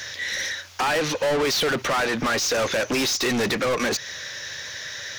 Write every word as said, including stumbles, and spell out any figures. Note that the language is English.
I've always sort of prided myself, at least in the development,